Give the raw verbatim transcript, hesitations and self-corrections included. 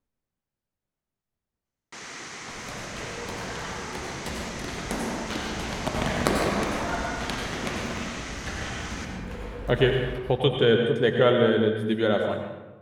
OK. Pour toute, euh, toute l'école euh, du début à la fin.